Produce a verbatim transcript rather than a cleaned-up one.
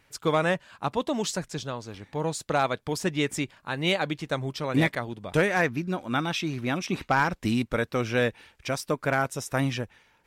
a potom už sa chceš naozaj že porozprávať, posedieť si a nie, aby ti tam húčala nejaká hudba. To je aj vidno na našich vianočných párty, pretože častokrát sa stane, že